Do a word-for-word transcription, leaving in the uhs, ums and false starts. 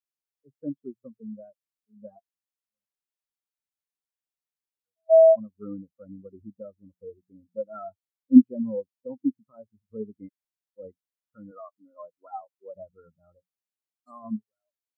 essentially something that that I want to ruin it for anybody who does want to play the game. But uh, in general, don't be surprised if you play the game, like turn it off and you're like, wow, whatever about it. Um,